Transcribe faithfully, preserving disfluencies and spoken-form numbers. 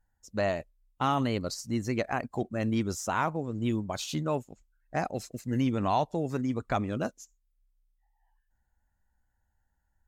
bij aannemers die zeggen, ah, ik koop mij een nieuwe zaag of een nieuwe machine of, of, eh, of, of een nieuwe auto of een nieuwe camionet.